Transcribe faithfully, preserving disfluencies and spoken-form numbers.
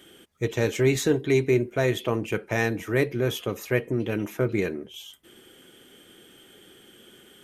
It has recently been placed on Japan's Red List of Threatened Amphibians.